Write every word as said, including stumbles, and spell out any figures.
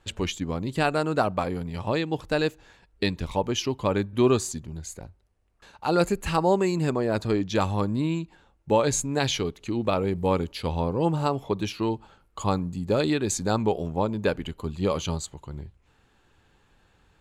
پشتیبانی کردن و در بیانیه‌های مختلف انتخابش رو کار درستی دونستن. البته تمام این حمایت‌های جهانی باعث نشد که او برای بار چهارم هم خودش رو کاندیدای رسیدن به عنوان دبیرکلی آژانس بکنه.